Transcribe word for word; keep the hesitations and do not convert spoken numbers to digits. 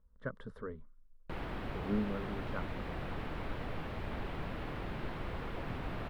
Chapter three. The Room Over the Chapel.